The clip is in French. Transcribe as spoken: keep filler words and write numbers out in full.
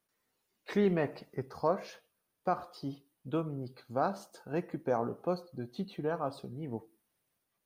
Klimek et Troche partis, Dominique Vast récupère le poste de titulaire à ce niveau.